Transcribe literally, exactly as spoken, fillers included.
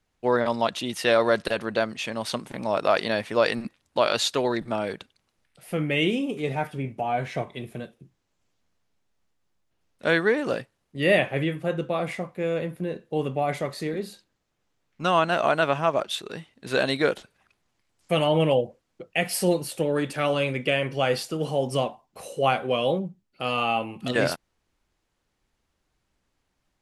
story on like G T A or Red Dead Redemption or something like that. You know, if you like in like a story mode. For me, it'd have to be BioShock Infinite. Oh, really? Yeah, have you ever played the BioShock uh, Infinite or the BioShock series? No, I know I never have actually. Is it any good? Phenomenal. Excellent storytelling. The gameplay still holds up quite well. Um, at least Yeah.